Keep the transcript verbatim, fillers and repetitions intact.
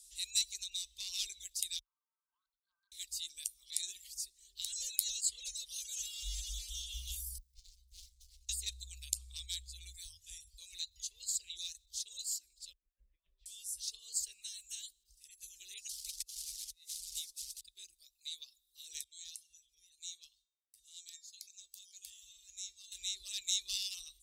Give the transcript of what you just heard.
என்னைக்கு நம்ம அப்பா ஆளுங்கட்சியில கட்சி இல்ல, நம்ம எதிர்கட்சி. ஹல்லேலூயா சொல்லுங்க பார்க்கலாம். சேர்த்து கொண்டாராம். ஆமென் சொல்லுங்க. உங்களை chosen, you are chosen. chosen னா என்ன? தெரிந்து உங்களைன்னு பிக் பண்ணிட்டாரு. நீ வா, பத்து பேர் இருப்பாங்க. நீ வா. ஹல்லேலூயா. நீ வா. ஆமென் சொல்லுங்க பார்க்கலாம். நீ வா, நீ வா, நீ வா.